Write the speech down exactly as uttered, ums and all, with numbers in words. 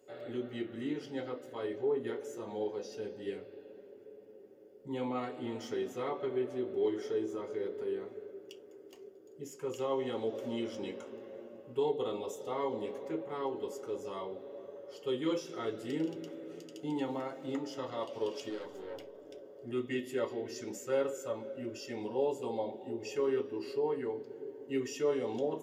Любі ближнього твайго, як самого сябе. Няма іншай заповеди большай за гэтая. І сказаў яму кніжнік: добра, настаўнік, ты праўду сказаў, што ёсць адзін і няма іншага апроч яго. Любіць яго ўсім сэрцам і ўсім розумам і ўсёю душою і ўсёю моцю